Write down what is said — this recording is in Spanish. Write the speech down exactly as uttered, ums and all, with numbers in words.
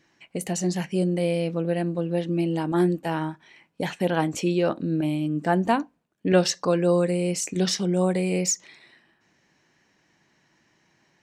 Esta sensación de volver a envolverme en la manta y hacer ganchillo me encanta. Los colores, los olores,